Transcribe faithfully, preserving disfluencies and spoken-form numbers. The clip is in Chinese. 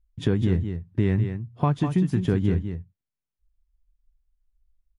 者也，莲，花之君子者也。